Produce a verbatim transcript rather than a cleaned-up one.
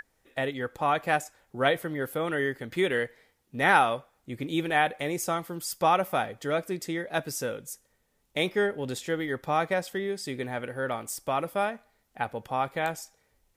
edit your podcast right from your phone or your computer. Now, you can even add any song from Spotify directly to your episodes. Anchor will distribute your podcast for you so you can have it heard on Spotify, Apple Podcasts,